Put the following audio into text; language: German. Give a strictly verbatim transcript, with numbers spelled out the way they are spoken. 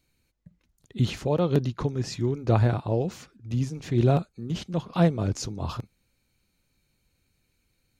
Ich fordere die Kommission daher auf, diesen Fehler nicht noch einmal zu machen.